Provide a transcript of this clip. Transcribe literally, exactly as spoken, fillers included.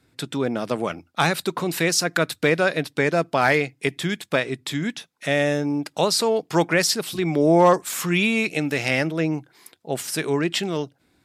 to do another one. I have to confess I got better and better by etude by etude, and also progressively more free in the handling of the original